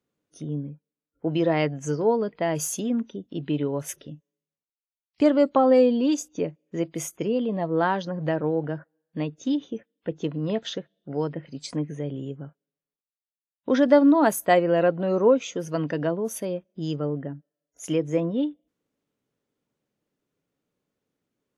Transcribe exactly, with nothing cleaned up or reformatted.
Тины, убирает золото, осинки и березки. Первые палые листья запестрели на влажных дорогах, на тихих, потемневших водах речных заливов. Уже давно оставила родную рощу звонкоголосая иволга. Вслед за ней